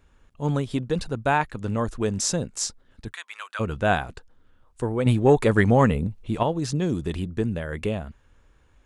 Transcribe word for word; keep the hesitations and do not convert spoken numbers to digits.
Only he'd been to the back of the north wind since. There could be no doubt of that. For when he woke every morning, he always knew that he'd been there again.